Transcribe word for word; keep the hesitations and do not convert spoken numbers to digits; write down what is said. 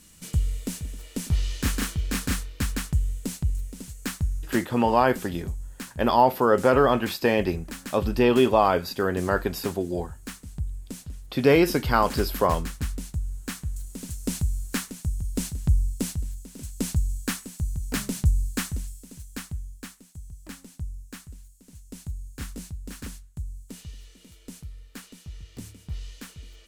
History come alive for you and offer a better understanding of the daily lives during the American Civil War. Today's account is from